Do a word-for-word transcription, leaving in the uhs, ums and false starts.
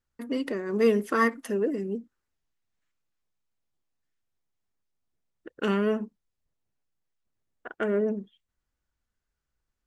với cả Maroon năm các thứ này. Ờ, ờ,